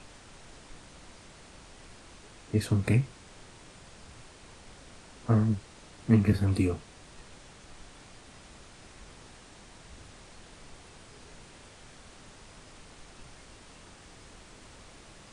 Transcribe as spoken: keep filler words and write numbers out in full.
¿Es un qué? Ah, ¿en qué sentido?